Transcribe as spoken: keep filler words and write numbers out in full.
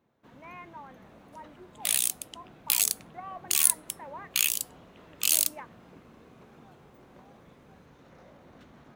แน่นอนวันพิเศษต้องไปรอมานานแต่ว่าไม่อยาก